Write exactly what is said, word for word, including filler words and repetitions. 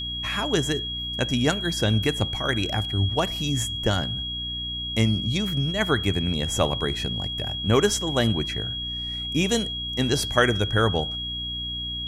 How is it that the younger son gets a party after what he's done, and you've never given me a celebration like that? Notice the language here. Even in this part of the parable,